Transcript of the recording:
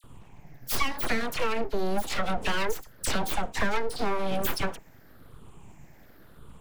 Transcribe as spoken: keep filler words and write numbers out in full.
Some fine-tailed bees have advanced types of pollen carriers.